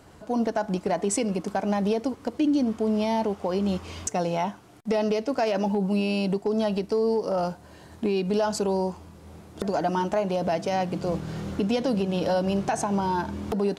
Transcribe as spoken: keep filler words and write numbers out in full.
pun tetap digratisin gitu karena dia tuh kepingin punya ruko ini sekali ya. Dan dia tuh kayak menghubungi dukunya gitu, uh, dibilang suruh tuh ada mantra yang dia baca gitu. Intinya tuh gini, uh, minta sama buyut